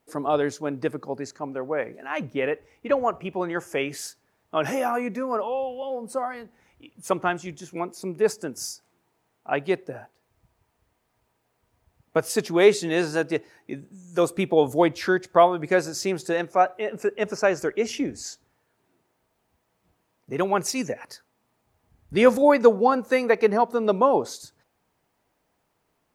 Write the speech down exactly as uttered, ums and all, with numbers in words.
from others when difficulties come their way. And I get it. You don't want people in your face on, hey, how you doing? Oh, oh, I'm sorry. Sometimes you just want some distance. I get that. But the situation is that the, those people avoid church probably because it seems to emph- emphasize their issues. They don't want to see that. They avoid the one thing that can help them the most.